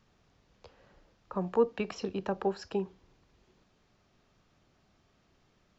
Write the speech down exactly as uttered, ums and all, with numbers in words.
компот пиксель и топовский